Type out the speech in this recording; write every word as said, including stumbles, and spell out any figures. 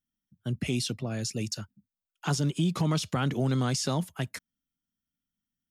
and pay suppliers later. As an e-commerce brand owner myself, I